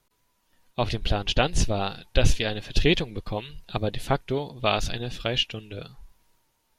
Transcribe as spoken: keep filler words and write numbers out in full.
Auf dem Plan stand zwar, dass wir eine Vertretung bekommen, aber de facto war es eine Freistunde.